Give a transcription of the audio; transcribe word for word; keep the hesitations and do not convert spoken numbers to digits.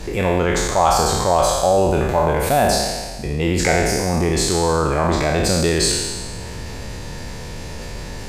the analytics process across all of the Department of Defense. The Navy's got its own data store, the Army's got its own data store.